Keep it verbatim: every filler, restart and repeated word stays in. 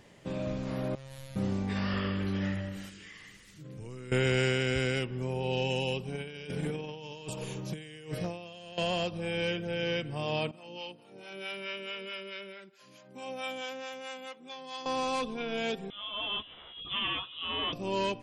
Pueblo de Dios, ciudad del Emmanuel, pueblo de Dios,